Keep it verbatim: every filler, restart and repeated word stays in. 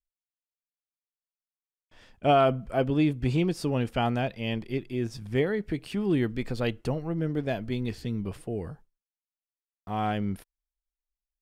Uh, I believe Behemoth's the one who found that, and it is very peculiar because I don't remember that being a thing before. I'm